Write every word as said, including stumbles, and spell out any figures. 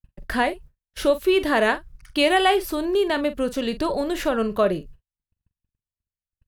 ব্যাখ্যায়, শফিঈ ধারা কেরালায় সুন্নি নামে প্রচলিত অনুসরণ করে।